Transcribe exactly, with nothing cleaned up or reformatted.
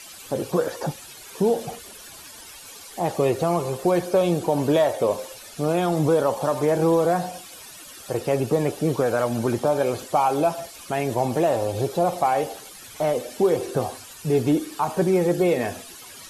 di questo. Uh. Ecco, diciamo che questo è incompleto, non è un vero e proprio errore, perché dipende comunque dalla mobilità della spalla, ma è incompleto. Se ce la fai è questo, devi aprire bene,